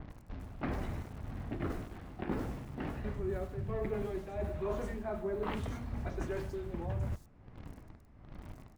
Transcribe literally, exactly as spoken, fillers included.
Anybody else? If I was going outside, those of you have weightlifting shoes, I suggest putting them on.